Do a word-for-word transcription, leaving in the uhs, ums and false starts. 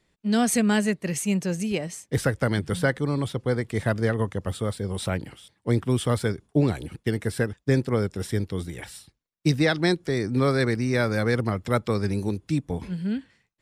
No hace más de trescientos días. Exactamente. O sea que uno no se puede quejar de algo que pasó hace dos años o incluso hace un año. Tiene que ser dentro de trescientos días. Idealmente no debería de haber maltrato de ningún tipo. Uh-huh.